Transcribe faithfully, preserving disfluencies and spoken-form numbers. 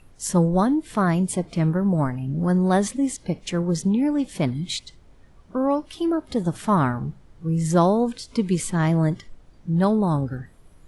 So one fine September morning, when Leslie's picture was nearly finished, Earl came up to the farm, resolved to be silent no longer.